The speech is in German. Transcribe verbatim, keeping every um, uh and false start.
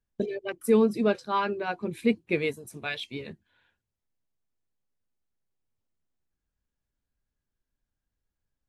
generationsübertragender Konflikt gewesen, zum Beispiel.